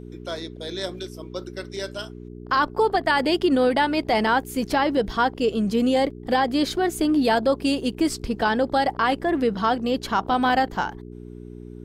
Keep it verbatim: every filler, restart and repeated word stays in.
ये पहले हमने संबद्ध कर दिया था। आपको बता दें कि नोएडा में तैनात सिंचाई विभाग के इंजीनियर राजेश्वर सिंह यादव के इक्कीस ठिकानों पर आयकर विभाग ने छापा मारा था।